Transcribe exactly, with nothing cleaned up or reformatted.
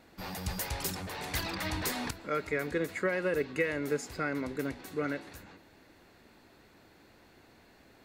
Okay, I'm gonna try that again. This time I'm gonna run it